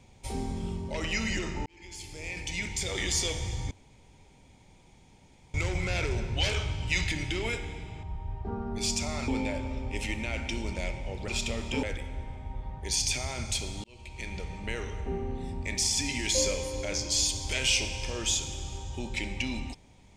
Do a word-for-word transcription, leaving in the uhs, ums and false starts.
Are you your biggest fan? Do you tell yourself no matter what, you can do it? It's time doing that. If you're not doing that already, start doing it. It's time to look in the mirror and see yourself as a special person who can do